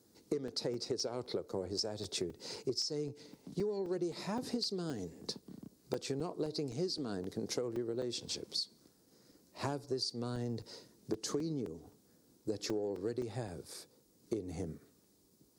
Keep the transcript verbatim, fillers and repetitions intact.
imitate his outlook or his attitude. It's saying you already have his mind, but you're not letting his mind control your relationships. Have this mind between you that you already have in him.